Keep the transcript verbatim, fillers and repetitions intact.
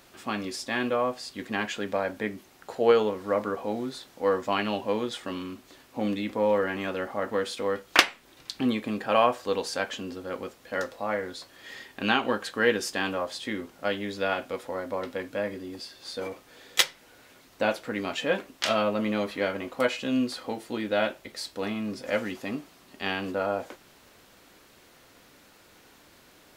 find these standoffs. You can actually buy a big coil of rubber hose or vinyl hose from Home Depot or any other hardware store, and you can cut off little sections of it with a pair of pliers, and that works great as standoffs too. I used that before I bought a big bag of these. So that's pretty much it. Uh, let me know if you have any questions. Hopefully that explains everything, and uh,